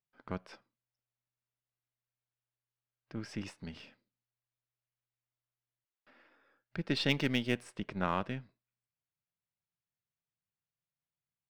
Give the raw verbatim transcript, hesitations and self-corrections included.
Gott, du siehst mich. Bitte schenke mir jetzt die Gnade,